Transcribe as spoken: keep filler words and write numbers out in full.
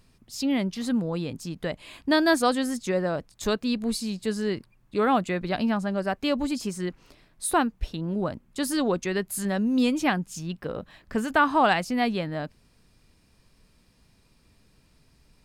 新人就是磨演技，对。那那时候就是觉得，除了第一部戏就是有让我觉得比较印象深刻之外，第二部戏其实算平稳，就是我觉得只能勉强及格。可是到后来现在演的